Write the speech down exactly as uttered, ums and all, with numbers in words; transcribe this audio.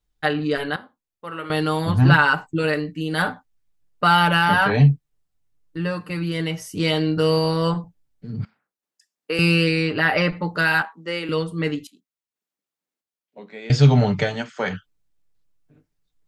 italiana, por lo menos Ujú, la florentina, para ok. lo que viene siendo eh, la época de los Medici. Ok, ¿eso como en qué año fue?